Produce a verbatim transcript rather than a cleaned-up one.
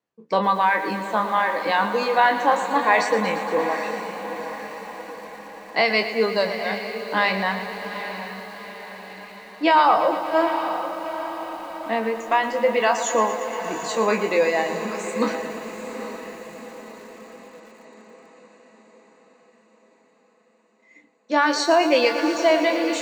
Kutlamalar, insanlar, yani bu event'i aslında her sene yapıyorlar. Evet, yıldönümü. Aynen. Ya, o da Evet, bence de biraz şov bir şova giriyor yani bu kısmı. Ya, şöyle, yakın çevremin